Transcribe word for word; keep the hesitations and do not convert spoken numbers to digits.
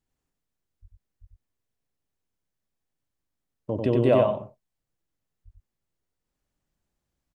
都丢掉了。